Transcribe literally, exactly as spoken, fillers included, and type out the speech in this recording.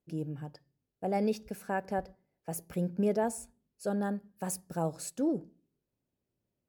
gegeben hat, weil er nicht gefragt hat, was bringt mir das, sondern was brauchst du?